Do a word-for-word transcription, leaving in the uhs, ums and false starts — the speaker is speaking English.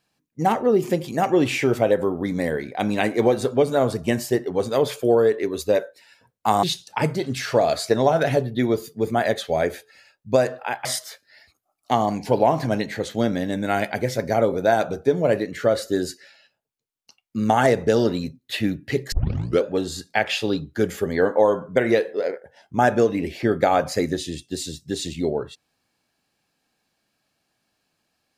not really thinking, not really sure if I'd ever remarry. I mean, I, it, was, it wasn't that I was against it. It wasn't that I was for it. It was that um, just, I didn't trust. And a lot of that had to do with, with my ex-wife. But I, um, for a long time, I didn't trust women. And then I, I guess I got over that. But then what I didn't trust is my ability to pick that was actually good for me, or, or better yet, my ability to hear God say, this is, this is, this is yours.